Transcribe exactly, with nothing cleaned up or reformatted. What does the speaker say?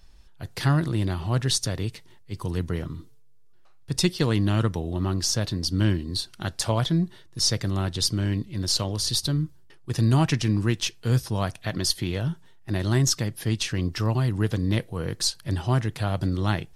are currently in a hydrostatic equilibrium. Particularly notable among Saturn's moons are Titan, the second largest moon in the solar system, with a nitrogen-rich Earth-like atmosphere and a landscape featuring dry river networks and hydrocarbon lakes.